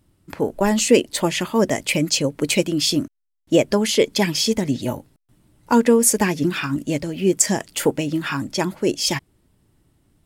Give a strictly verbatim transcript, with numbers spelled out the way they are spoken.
普关税措施后的全球不确定性，也都是降息的理由。澳洲四大银行也都预测储备银行将会下